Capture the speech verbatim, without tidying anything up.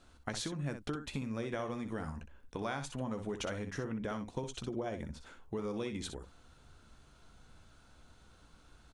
I soon had thirteen laid out on the ground, the last one of which I had driven down close to the wagons, where the ladies were.